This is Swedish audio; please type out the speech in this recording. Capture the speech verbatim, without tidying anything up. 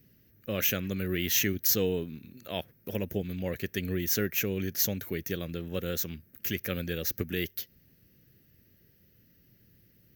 ökända med reshoots och ja, hålla på med marketing research och lite sånt skit gällande vad det är som klickar med deras publik.